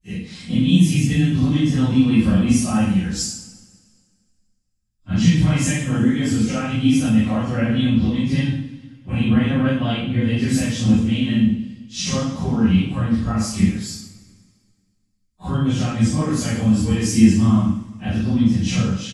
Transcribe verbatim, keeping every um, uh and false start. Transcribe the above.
It means he's been in Bloomington illegally for at least five years. On June twenty-second, Rodriguez was driving east on MacArthur Avenue in Bloomington when he ran a red light near the intersection with Main and struck Corey, according to prosecutors. Corey was driving his motorcycle on his way to see his mom at the Bloomington church.